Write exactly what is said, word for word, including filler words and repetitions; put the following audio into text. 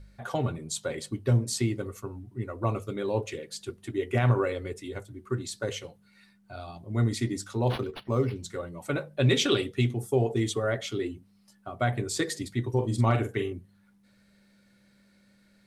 common in space. We don't see them from, you know, run-of-the-mill objects. To, to be a gamma ray emitter, you have to be pretty special. Um, and when we see these colossal explosions going off, and initially people thought these were actually, uh, back in the sixties, people thought these might have been